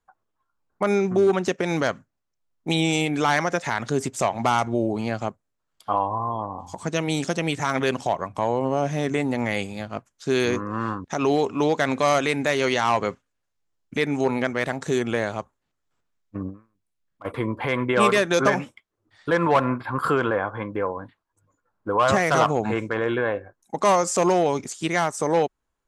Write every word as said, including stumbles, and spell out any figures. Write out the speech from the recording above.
มันบูอืมมันจะเป็นแบบมีลายมาตรฐานคือสิบสองบาบูอย่างเงี้ยครับอ๋อเขาเขาจะมีเขาจะมีทางเดินขอร์ดของเขาว่าให้เล่นยังไงอย่างเงี้ยครับคืออืถ้ามรู้รู้กันก็เล่นได้ยาวๆแบบเล่นวนกันไปทั้งคืนเลยครับอืมหมายถึงเพลงเดียวนี่เดี๋ยวเดี๋ยวต้องเล่นเล่นวนทั้งคืนเลยครับเพลงเดียวหรือว่าใช่สลับครับผมเพลงไปเรื่อยๆครับแล้วก็โซโล่กีตาร์โซโล่